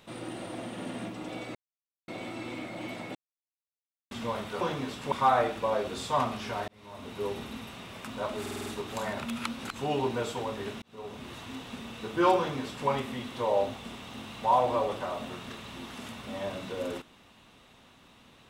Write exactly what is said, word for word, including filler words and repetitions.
Going to ceiling is to hide by the sun shining on the building. That was the plan. Fool the missile and hit the building. The building is twenty feet tall, model helicopter, and uh,